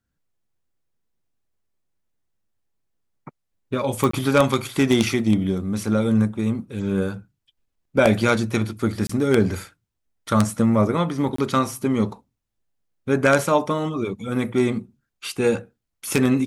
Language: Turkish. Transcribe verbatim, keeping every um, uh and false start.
Ya o fakülteden fakülteye değişiyor diye biliyorum. Mesela örnek vereyim. e, belki Hacettepe Tıp Fakültesi'nde öyledir. Çan sistemi vardır ama bizim okulda çan sistemi yok. Ve dersi alttan alma da yok. Örnek vereyim işte senenin